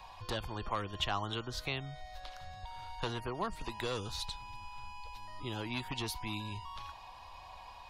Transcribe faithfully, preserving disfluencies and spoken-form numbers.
definitely part of the challenge of this game. Because if it weren't for the ghost, you know, you could just be